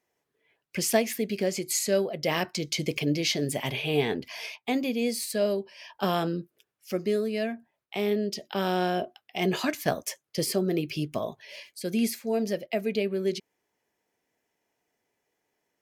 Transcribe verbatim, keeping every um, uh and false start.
precisely because it's so adapted to the conditions at hand. And it is so um, familiar and uh, and heartfelt to so many people. So these forms of everyday religion